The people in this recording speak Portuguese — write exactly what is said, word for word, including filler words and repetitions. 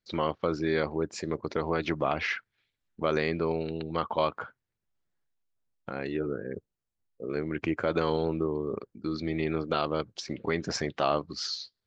Costumava fazer a rua de cima contra a rua de baixo, valendo um- uma coca. Aí eu, le- eu lembro que cada um do- dos meninos dava cinquenta centavos.